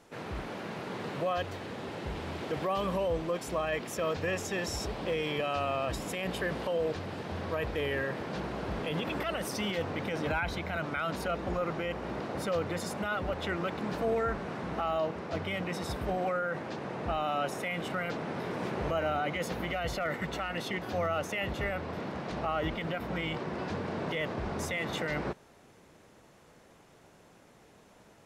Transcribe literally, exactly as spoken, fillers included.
what the brown hole looks like. So this is a uh, sand shrimp hole right there, and you can kind of see it because it actually kind of mounts up a little bit. So this is not what you're looking for. Uh, again, this is for uh, sand shrimp, but uh, I guess if you guys are trying to shoot for uh, sand shrimp, uh, you can definitely get sand shrimp.